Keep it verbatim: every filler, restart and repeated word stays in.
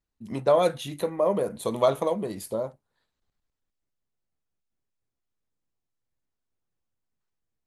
Me dá uma dica mais ou menos. Só não vale falar um mês, tá?